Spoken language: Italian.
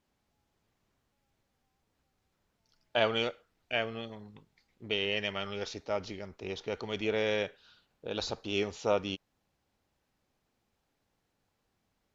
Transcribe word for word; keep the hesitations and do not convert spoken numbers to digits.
È un, è un- bene, ma è un'università gigantesca, è come dire eh, la Sapienza di